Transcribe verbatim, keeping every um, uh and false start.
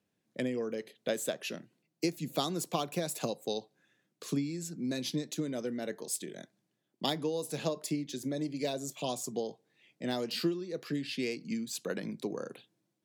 and aortic dissection. If you found this podcast helpful, please mention it to another medical student. My goal is to help teach as many of you guys as possible, and I would truly appreciate you spreading the word.